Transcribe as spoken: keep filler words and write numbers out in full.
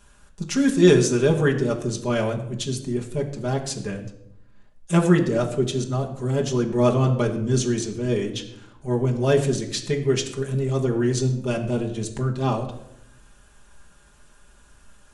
The truth is that every death is violent, which is the effect of accident. Every death which is not gradually brought on by the miseries of age, or when life is extinguished for any other reason than that it is burnt out,